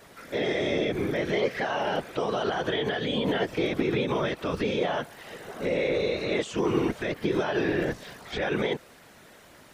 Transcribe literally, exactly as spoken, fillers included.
Eh, me deja toda la adrenalina que vivimos estos días. Eh, es un festival realmente